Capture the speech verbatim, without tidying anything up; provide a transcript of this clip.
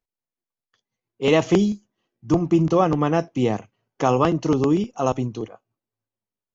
Era fill d'un pintor anomenat Pierre, que el va introduir a la pintura.